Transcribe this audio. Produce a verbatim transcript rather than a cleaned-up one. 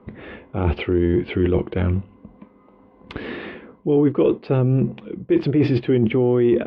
uh, through through lockdown. Well, we've got um, bits and pieces to enjoy